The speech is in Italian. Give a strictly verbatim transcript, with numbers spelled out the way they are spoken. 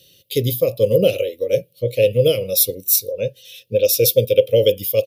che di fatto non ha regole, ok? Non ha una soluzione. Nell'assessment delle prove di fatto